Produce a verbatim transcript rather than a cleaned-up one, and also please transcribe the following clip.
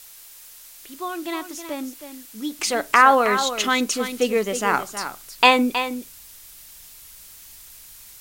People aren't going to have to spend weeks or hours trying to figure this out. And, and